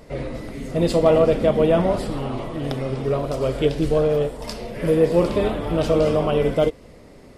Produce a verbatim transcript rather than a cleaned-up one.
En esos valores que apoyamos y, y nos vinculamos a cualquier tipo de, de deporte, no solo en lo mayoritario.